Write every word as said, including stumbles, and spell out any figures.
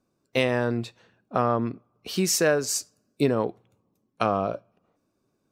And um, he says, you know, uh,